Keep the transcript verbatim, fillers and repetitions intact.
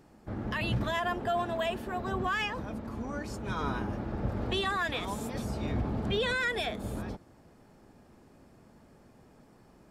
Are you glad I'm going away for a little while? Of course not. Be honest. I'll miss you. Be honest.